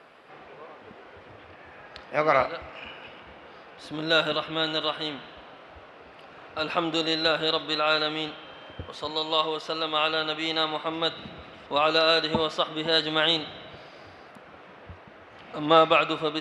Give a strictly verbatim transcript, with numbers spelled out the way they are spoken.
اقرأ. بسم الله الرحمن الرحيم. الحمد لله رب العالمين، وصلى الله وسلم على نبينا محمد وعلى آله وصحبه أجمعين. أما بعد فب